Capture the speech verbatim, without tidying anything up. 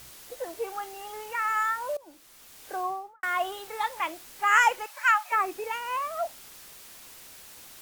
คิดถึงพิมพ์วันนี้หรือยังรู้ไหมเรื่องนั้นกลายเป็นข่าวใหญ่ไปแล้ว